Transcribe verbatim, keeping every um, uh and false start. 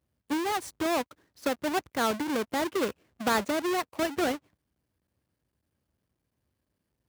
ᱤᱧᱟᱹᱜ ᱥᱴᱚᱠ ᱥᱚᱯᱚᱦᱚᱫ ᱠᱟᱹᱣᱰᱤ ᱞᱮᱛᱟᱲ ᱜᱮ ᱵᱟᱡᱟᱨ ᱨᱮᱭᱟᱜ ᱠᱷᱚᱡ ᱫᱚᱭ